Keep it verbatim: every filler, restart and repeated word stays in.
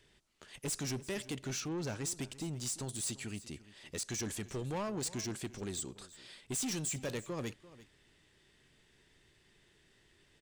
Est-ce que je perds quelque chose à respecter une distance de sécurité? Est-ce que je le fais pour moi ou est-ce que je le fais pour les autres? Et si je ne suis pas d'accord avec